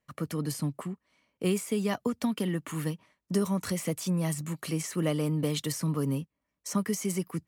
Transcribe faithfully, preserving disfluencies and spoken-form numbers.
autour de son cou et essaya autant qu'elle le pouvait de rentrer sa tignasse bouclée sous la laine beige de son bonnet, sans que ses écouteurs